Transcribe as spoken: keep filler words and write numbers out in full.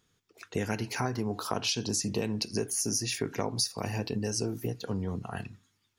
Der radikaldemokratische Dissident setzte sich für Glaubensfreiheit in der Sowjetunion ein.